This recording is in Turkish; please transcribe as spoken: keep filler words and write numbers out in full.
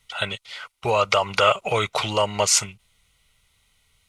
Hani bu adam da oy kullanmasın